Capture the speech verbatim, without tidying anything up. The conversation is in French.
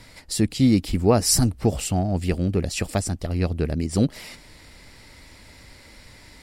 ce qui équivaut à cinq pour cent environ de la surface intérieure de la maison.